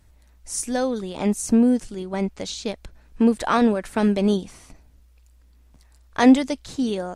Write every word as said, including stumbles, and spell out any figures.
Slowly and smoothly went the ship, Moved onward from beneath. Under the keel